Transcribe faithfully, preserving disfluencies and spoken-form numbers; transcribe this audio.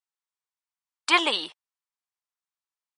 dilly,